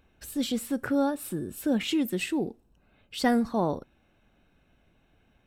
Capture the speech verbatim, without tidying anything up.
四十四棵死色柿子树，山后